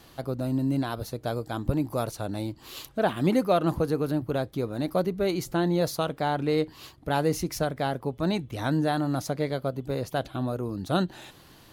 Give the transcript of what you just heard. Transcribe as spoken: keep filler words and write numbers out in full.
को दैनन्दिन आवश्यकताको काम पनि गर्छ नै। र हामीले गर्न खोजेको चाहिँ कुरा के हो भने कतिपय स्थानीय सरकारले प्रादेशिक सरकारको पनि ध्यान जान नसकेका कतिपय यस्ता ठाउँहरू हुन्छन्